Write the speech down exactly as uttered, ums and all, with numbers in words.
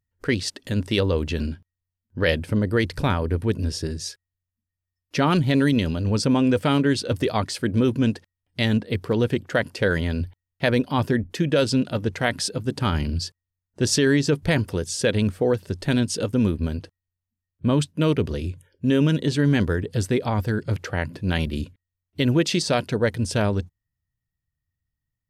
priest and theologian, read from a great cloud of witnesses. John Henry Newman was among the founders of the Oxford movement and a prolific tractarian, having authored two dozen of the Tracts of the Times, the series of pamphlets setting forth the tenets of the movement. Most notably, Newman is remembered as the author of Tract ninety, in which he sought to reconcile the